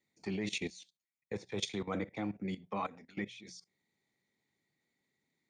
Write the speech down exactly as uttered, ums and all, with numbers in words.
delicious, especially when accompanied by the delicious